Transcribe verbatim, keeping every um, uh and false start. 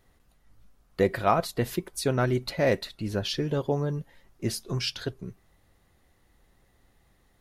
Der Grad der Fiktionalität dieser Schilderungen ist umstritten.